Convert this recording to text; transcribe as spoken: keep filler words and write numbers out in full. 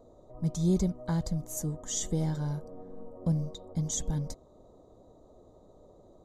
mit jedem Atemzug schwerer und entspannter.